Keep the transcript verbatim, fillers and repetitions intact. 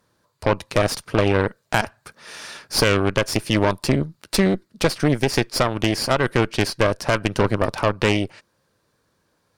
podcast player app. So that's if you want to to just revisit some of these other coaches that have been talking about how they